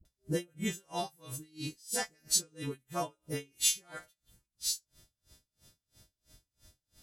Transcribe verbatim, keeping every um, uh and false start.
they would use it off of the second, so they would call it a sharp